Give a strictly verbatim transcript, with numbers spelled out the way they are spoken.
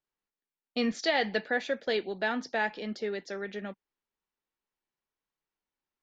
Instead, the pressure plate will bounce back into its original position.